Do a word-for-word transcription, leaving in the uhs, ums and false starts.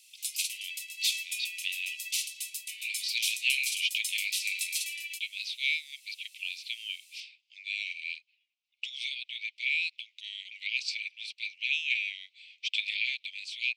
douze heures du départ, donc euh, on verra si la nuit se passe bien et euh, je te dirai demain soir